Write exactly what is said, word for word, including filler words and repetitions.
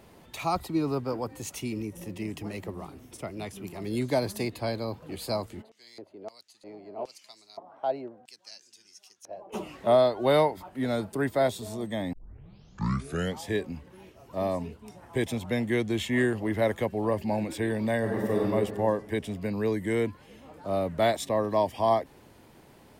Talk to me a little bit what this team needs to do to make a run starting next week. I mean, you've got a state title yourself. You're experienced. You know what to do. You know what's coming up. How do you get that into these kids' heads? Uh, well, you know, the three fastest of the game. Defense, hitting. Um, pitching's been good this year. We've had a couple rough moments here and there, but for the most part, pitching's been really good. Uh, bat started off hot.